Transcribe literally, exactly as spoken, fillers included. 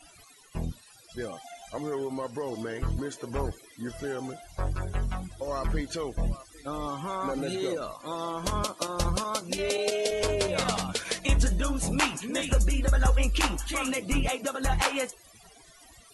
Yeah, I'm here with my bro, man, Mister Bo. You feel me? R I P two. Uh-huh, yeah, uh-huh, uh-huh, yeah. Introduce me, Mister B double O N key, from that D A double L A S.